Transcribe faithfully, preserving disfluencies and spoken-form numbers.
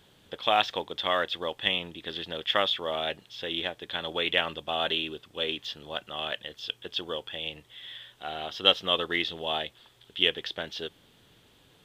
the classical guitar, it's a real pain because there's no truss rod, so you have to kind of weigh down the body with weights and whatnot. It's it's a real pain. Uh, so that's another reason why, if you have expensive